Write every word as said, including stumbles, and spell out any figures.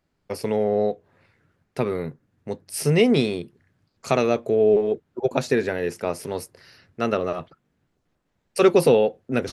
その、多分、もう常に体こう動かしてるじゃないですか。その、なんだろうな。それこそ、なんか